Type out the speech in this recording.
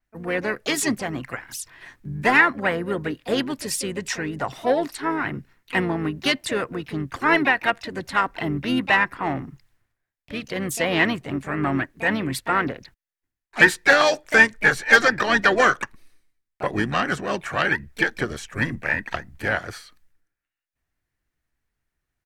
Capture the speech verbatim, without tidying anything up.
where there isn't any grass. That way we'll be able to see the tree the whole time, and when we get to it, we can climb back up to the top and be back home." Pete didn't say anything for a moment. Then he responded, "I still think this isn't going to work, but we might as well try to get to the stream bank, I guess."